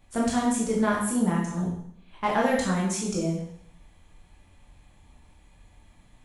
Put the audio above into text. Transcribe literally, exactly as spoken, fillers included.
Sometimes he did not see Magdalene. At other times he did.